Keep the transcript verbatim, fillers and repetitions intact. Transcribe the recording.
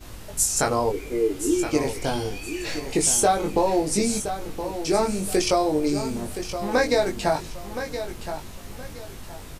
سنایی گرفتند که سربازی جان فشانی مگر که